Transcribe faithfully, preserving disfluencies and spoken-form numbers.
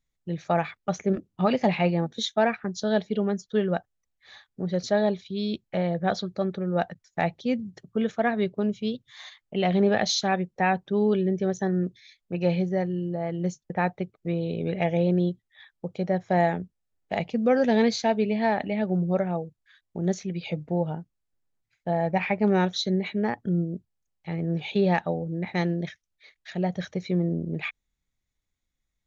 للفرح. اصل هقول لك على حاجه، مفيش فرح هنشغل فيه رومانسي طول الوقت، ومش هتشغل فيه آه، بهاء سلطان طول الوقت. فاكيد كل فرح بيكون فيه الاغاني بقى الشعبي بتاعته، اللي انت مثلا مجهزه ال- الليست بتاعتك ب- بالاغاني وكده. ف... فاكيد برضو الاغاني الشعبي ليها ليها جمهورها و... والناس اللي بيحبوها. فده حاجه ما نعرفش ان احنا ن- يعني نحيها، او ان احنا نخ... نخليها تختفي من من